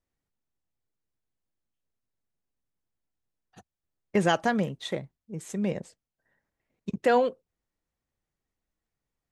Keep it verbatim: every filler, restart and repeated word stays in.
Exatamente, é esse mesmo. Então,